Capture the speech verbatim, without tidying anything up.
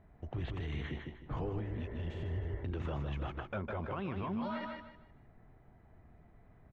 Ook weer tegen. Gooien in de vuilnisbak. Een campagne van...